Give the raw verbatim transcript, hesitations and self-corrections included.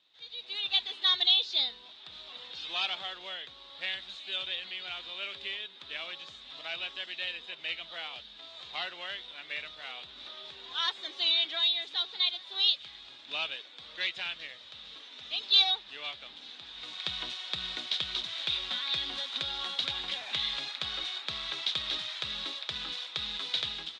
What did you do to get this nomination? It's a lot of hard work. Parents instilled it in me when I was a little kid. They always just, when I left every day, they said, make them proud. Hard work, and I made them proud. Awesome. So you're enjoying yourself tonight at Sweet? Love it. Great time here. Thank you. You're welcome.